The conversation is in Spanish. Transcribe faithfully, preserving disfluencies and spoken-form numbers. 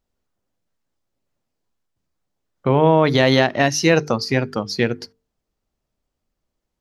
Oh, ya, ya, es cierto, cierto, cierto.